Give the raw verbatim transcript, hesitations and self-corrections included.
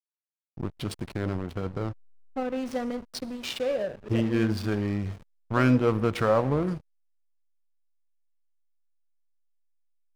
with just the canon we've had there. Parties are meant to be shared. He is a friend of the Traveler.